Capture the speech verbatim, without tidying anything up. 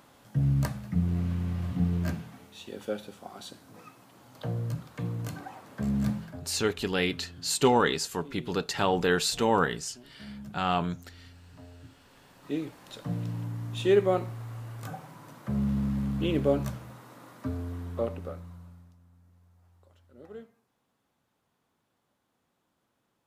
siger første frase. Circulate stories for people to tell their stories. Um, Ikke. Så. Sjette bånd, niende bånd, ottende bånd.